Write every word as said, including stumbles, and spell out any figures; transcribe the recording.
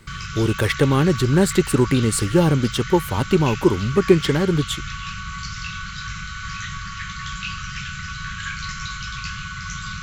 ஒரு கஷ்டமான ஜிம்னாஸ்டிக்ஸ் ரொட்டீனை செய்ய ஆரம்பிச்சப்போ ஃபாத்திமாவுக்கு ரொம்ப டென்ஷனா இருந்துச்சு.